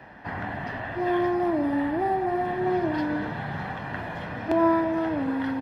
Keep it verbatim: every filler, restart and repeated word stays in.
La la la la la la la la la la.